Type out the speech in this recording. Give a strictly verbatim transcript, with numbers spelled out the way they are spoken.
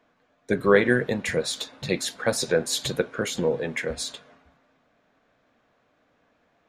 The greater interest takes precedence to the personal interest.